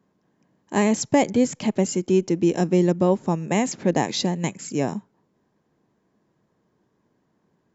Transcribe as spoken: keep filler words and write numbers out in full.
I expect this capacity to be available for mass production next year